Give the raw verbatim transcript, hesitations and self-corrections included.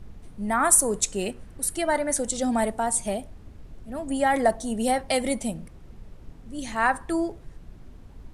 ना सोच के उसके बारे में सोचे जो हमारे पास है. You know we are lucky, we have everything. We have to